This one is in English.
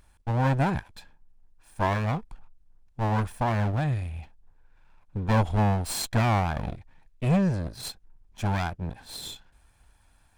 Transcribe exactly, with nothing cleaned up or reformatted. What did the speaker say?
or that, far up or far away. The whole sky is gelatinous.